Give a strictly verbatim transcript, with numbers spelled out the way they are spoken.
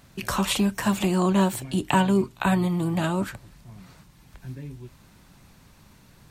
I colli'r cyfle olaf I alw arnyn nhw nawr.